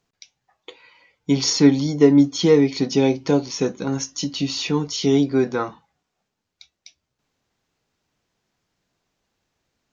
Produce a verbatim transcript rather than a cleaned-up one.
Il se lie d'amitié avec le directeur de cette institution, Thierry Gaudin.